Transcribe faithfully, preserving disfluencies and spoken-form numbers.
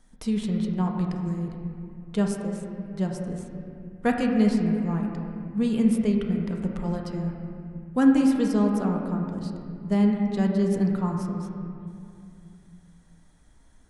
Institution should not be delayed. Justice, justice. Recognition of right. Reinstatement of the proletaire. When these results are accomplished, then judges and consuls,